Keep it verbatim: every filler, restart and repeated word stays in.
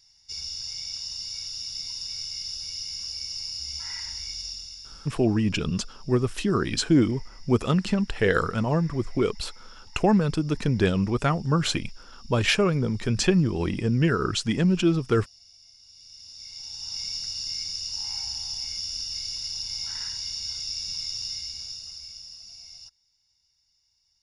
Regions were the Furies who, with unkempt hair and armed with whips, tormented the condemned without mercy by showing them continually in mirrors the images of their